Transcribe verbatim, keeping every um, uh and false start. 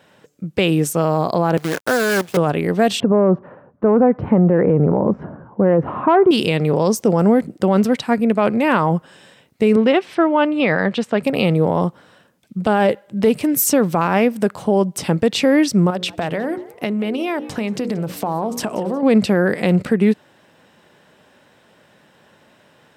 basil, a lot of your herbs, a lot of your vegetables, those are tender annuals. Whereas hardy annuals, the one we're the ones we're talking about now, they live for one year, just like an annual, but they can survive the cold temperatures much better. And many are planted in the fall to overwinter and produce.